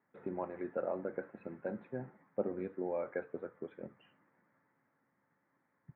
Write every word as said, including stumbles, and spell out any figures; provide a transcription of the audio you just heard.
Testimoni literal d'aquesta sentència per unir-lo a aquestes actuacions.